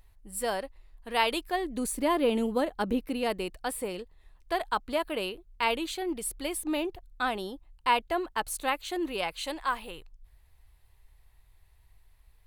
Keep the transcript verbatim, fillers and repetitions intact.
जर रॅडिकल दुसऱ्या रेणूवर अभिक्रिया देत असेल तर आपल्याकडे ॲडिशन डिस्प्लेसमेंट आणि ॲटम ॲब्स्ट्रॅक्शन रिॲक्शन आहे.